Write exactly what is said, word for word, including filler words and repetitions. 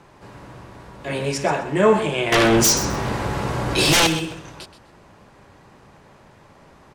I mean, he's got no hands. He